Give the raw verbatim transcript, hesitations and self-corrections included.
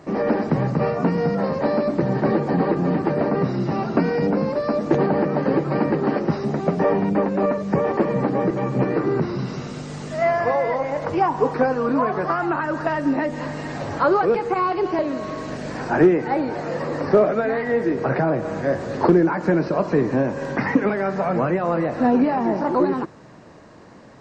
وكاد ولي وكاد ما وكاد محد أدو كتاجن تلو عليه أي سوح ملايين أركاني كل العكس أنا سعطي ها وريا وريا